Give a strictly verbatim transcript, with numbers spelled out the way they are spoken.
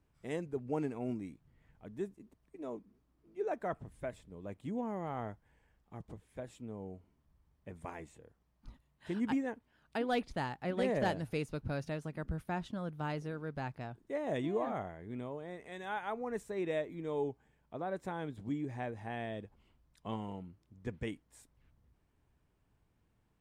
and the one and only. Uh, this, you know, you're like our professional. Like you are our our professional advisor. Can you be I, that? I liked that. I liked yeah. that in a Facebook post. I was like, our professional advisor, Rebecca. Yeah, you yeah. are. You know, and and I, I want to say that, you know, a lot of times we have had um, debates.